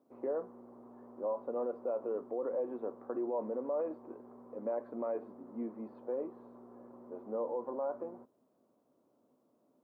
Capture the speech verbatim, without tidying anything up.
here. You'll also notice that their border edges are pretty well minimized. It maximizes the U V space. There's no overlapping.